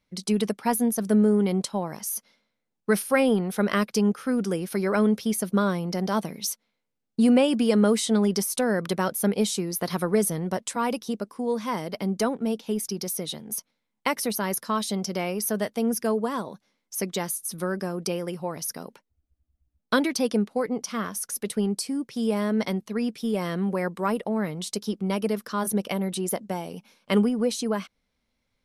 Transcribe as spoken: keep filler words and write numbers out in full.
due to the presence of the moon in Taurus. Refrain from acting crudely for your own peace of mind and others. You may be emotionally disturbed about some issues that have arisen, but try to keep a cool head and don't make hasty decisions. Exercise caution today so that things go well, suggests Virgo Daily Horoscope. Undertake important tasks between two p m and three p m Wear bright orange to keep negative cosmic energies at bay, and we wish you a